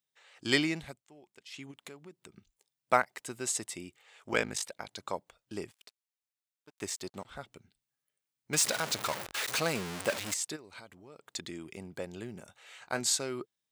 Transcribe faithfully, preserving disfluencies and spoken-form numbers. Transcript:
Lillian had thought that she would go with them, back to the city where Mister Attercop lived. But this did not happen. Mister Attercop claimed that he still had work to do in Ben Luna, and so